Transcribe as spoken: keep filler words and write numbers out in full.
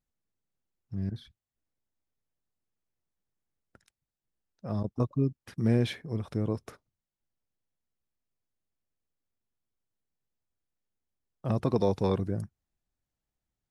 ماشي. اعتقد. ماشي، قول اختيارات. اعتقد عطارد يعني.